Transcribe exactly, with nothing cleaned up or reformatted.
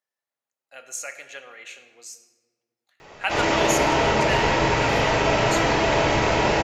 Uh, the second generation was had the most content.